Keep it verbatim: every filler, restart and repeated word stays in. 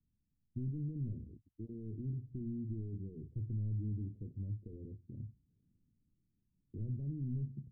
Duydun değil mi? Ee, Urfa'yı diyor, tapınağı diye bir tapınak da var aslında. Ya ben nasıl